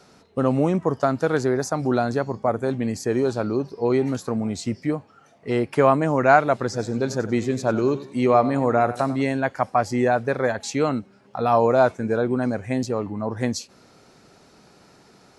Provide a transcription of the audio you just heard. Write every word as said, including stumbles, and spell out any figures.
Bueno, muy importante recibir esta ambulancia por parte del Ministerio de Salud hoy en nuestro municipio, eh, que va a mejorar la prestación del servicio en salud y va a mejorar también la capacidad de reacción a la hora de atender alguna emergencia o alguna urgencia.